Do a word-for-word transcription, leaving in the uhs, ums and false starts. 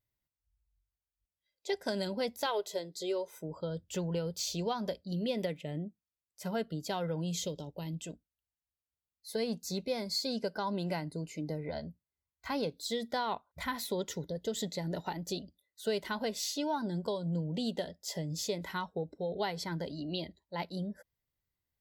这可能会造成只有符合主流期望的一面的人才会比较容易受到关注。所以即便是一个高敏感族群的人，他也知道他所处的就是这样的环境，所以他会希望能够努力的呈现他活泼外向的一面，来迎合